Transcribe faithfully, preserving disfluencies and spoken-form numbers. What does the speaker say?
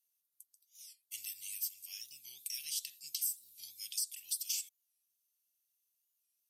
In der Nähe von Waldenburg errichteten die Froburger das Kloster Schüren.